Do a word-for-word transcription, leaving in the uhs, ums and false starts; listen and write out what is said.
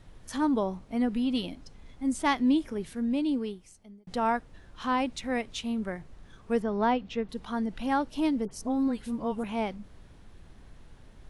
humble and obedient, and sat meekly for many weeks in the dark, high turret chamber, where the light dripped upon the pale canvas only from overhead.